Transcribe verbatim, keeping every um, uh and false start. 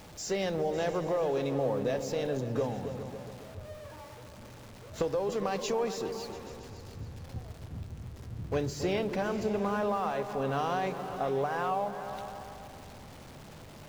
sin will never grow anymore. That sin is gone. So those are my choices. When sin comes into my life, when I allow